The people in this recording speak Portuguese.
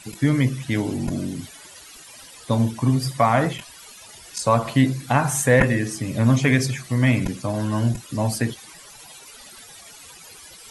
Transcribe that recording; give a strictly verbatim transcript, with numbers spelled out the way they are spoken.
o filme que o Tom Cruise faz, só que a série, assim, eu não cheguei a assistir o filme ainda, então não, não sei